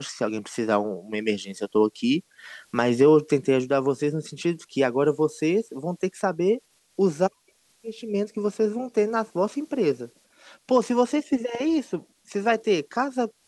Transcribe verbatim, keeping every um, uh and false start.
se alguém precisar um, uma emergência, eu tô aqui, mas eu tentei ajudar vocês no sentido que agora vocês vão ter que saber usar o investimento que vocês vão ter na vossa empresa. Pô, se vocês fizerem isso, vocês vão ter casa